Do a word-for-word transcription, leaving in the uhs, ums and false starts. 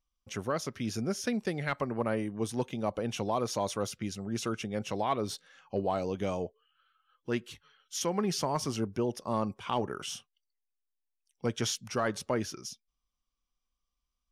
of recipes. And this same thing happened when I was looking up enchilada sauce recipes and researching enchiladas a while ago. Like, so many sauces are built on powders, like just dried spices.